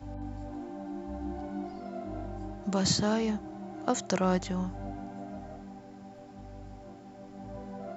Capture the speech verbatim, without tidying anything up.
босая авторадио